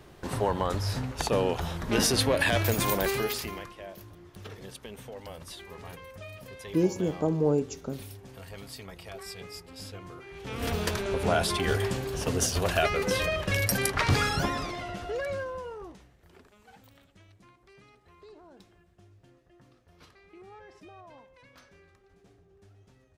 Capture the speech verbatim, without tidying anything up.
in four months. So this is what happens when I first see my cat. And it's been four months. Песня «Помоечка». I haven't seen my cat since December of last year. So this is what happens.